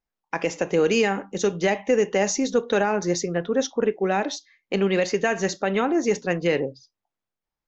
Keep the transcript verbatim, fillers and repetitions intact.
Aquesta teoria és objecte de tesis doctorals i assignatures curriculars en universitats espanyoles i estrangeres.